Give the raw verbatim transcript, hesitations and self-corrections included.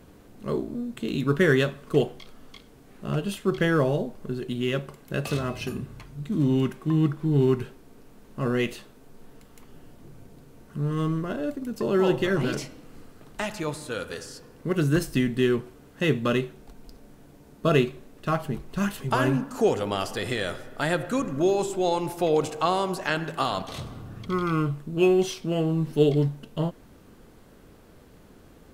Okay, repair, yep, cool. Uh, just repair all. Is it? Yep, that's an option. Good, good, good. Alright. Um, I think that's all I really all care right. about. At your service. What does this dude do? Hey, buddy. Buddy, talk to me. Talk to me, buddy. I'm quartermaster here. I have good war-sworn forged arms and arm. Hmm, war-sworn forged arms.